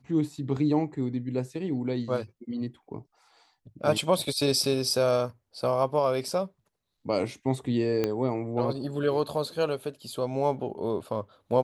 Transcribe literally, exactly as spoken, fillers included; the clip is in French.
plus aussi brillant qu'au début de la série où là, il Ouais. dominait tout, quoi. Ah, Et tu penses que c'est, c'est, ça, ça a un rapport avec ça? bah, je pense qu'il y a, ouais, on voit un Alors, il voulait retranscrire le fait qu'il soit moins, br- euh, enfin, moins